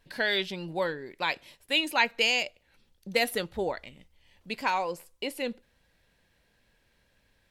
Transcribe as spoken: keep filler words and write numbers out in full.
encouraging word, like things like that. That's important because it's in